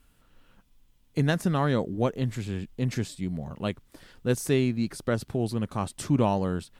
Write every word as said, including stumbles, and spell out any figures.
In that scenario, what interests interests you more? Like, let's say the express pull is going to cost two dollars